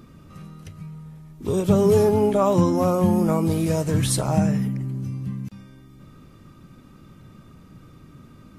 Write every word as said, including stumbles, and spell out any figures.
but I'll end all alone on the other side.